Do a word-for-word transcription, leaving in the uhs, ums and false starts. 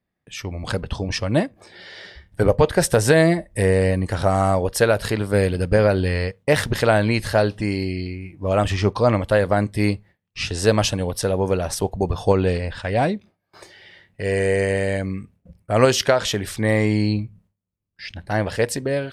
שהוא מומחה בתחום שונה, ובפודקאסט הזה אני ככה רוצה להתחיל ולדבר על איך בכלל אני התחלתי בעולם של שוק ההון, ומתי הבנתי שזה מה שאני רוצה לבוא ולעסוק בו בכל חיי. ואני לא אשכח שלפני שנתיים וחצי בערך,